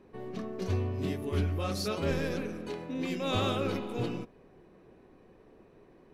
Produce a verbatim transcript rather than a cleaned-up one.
Ni vuelvas a ver mi mal con